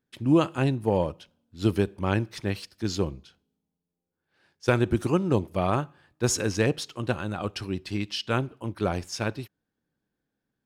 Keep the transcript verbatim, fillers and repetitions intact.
Nur ein Wort, so wird mein Knecht gesund. Seine Begründung war, dass er selbst unter einer Autorität stand und gleichzeitig